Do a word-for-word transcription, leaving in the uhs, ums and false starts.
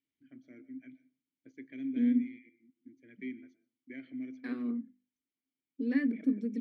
خمسة وأربعين ألف، بس الكلام ده يعني من سنتين مثلا، دي آخر مرة سافرت اه لا ده طب ده